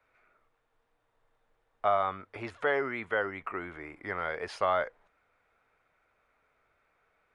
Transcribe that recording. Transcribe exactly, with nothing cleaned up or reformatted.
Um, he's very, very groovy. You know, it's like